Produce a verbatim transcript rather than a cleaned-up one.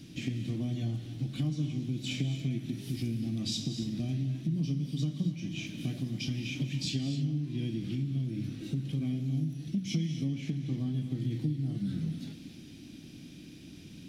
świętowania okazać wobec świata i tych, którzy na nas spoglądali. I możemy tu zakończyć taką część oficjalną i religijną i kulturalną i przejść do świętowania pewnie kulinarnego.